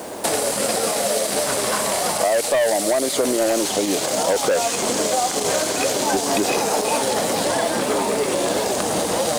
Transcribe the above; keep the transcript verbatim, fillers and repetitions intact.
Alright, follow them. One is for me and one is for you. Okay. Just, just.